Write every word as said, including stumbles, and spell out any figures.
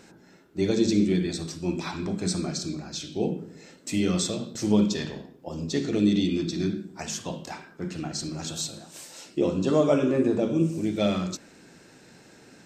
네 가지 징조에 대해서 두 번 반복해서 말씀을 하시고 뒤이어서 두 번째로 언제 그런 일이 있는지는 알 수가 없다. 그렇게 말씀을 하셨어요. 이 언제와 관련된 대답은 우리가